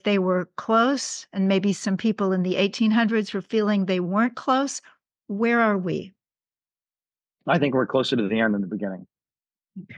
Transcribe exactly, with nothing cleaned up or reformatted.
they were close, and maybe some people in the eighteen hundreds were feeling they weren't close. Where are we? I think we're closer to the end than the beginning.